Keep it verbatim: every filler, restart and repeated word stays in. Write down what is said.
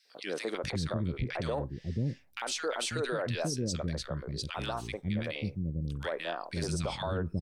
you know, think of a Pixar movie. I don't, I don't, I'm sure, I'm sure there are deaths in some Pixar movies. I'm not thinking of any right now because it's a hard